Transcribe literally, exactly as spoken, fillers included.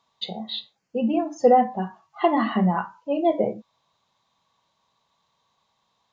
cherche, eh bien cela va hana hana et une abeille.